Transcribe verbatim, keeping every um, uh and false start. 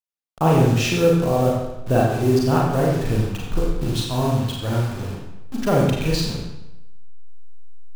I am sure, Paula, that it is not right of him to put loose on his brown girl, who tried to kiss me.